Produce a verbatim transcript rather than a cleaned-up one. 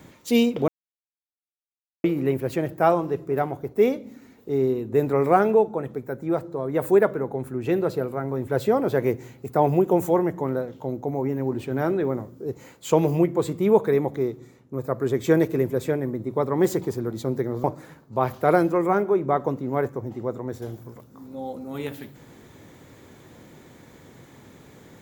Sí, bueno, hoy la inflación está donde esperamos que esté, eh, dentro del rango, con expectativas todavía fuera, pero confluyendo hacia el rango de inflación, o sea que estamos muy conformes con, la, con cómo viene evolucionando y bueno, eh, somos muy positivos, creemos que nuestra proyección es que la inflación en veinticuatro meses, que es el horizonte que nosotros va a estar dentro del rango y va a continuar estos veinticuatro meses dentro del rango. No, no hay efecto.